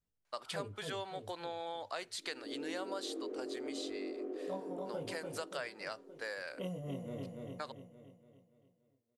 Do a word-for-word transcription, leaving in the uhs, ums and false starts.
キャンプ場もこの愛知県の犬山市と多治見市の県境にあって、なんか